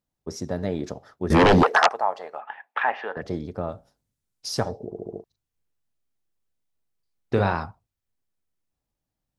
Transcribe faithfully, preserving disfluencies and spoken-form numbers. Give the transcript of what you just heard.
戏的那一种，我觉得也达不到这个拍摄的这一个效果，对吧？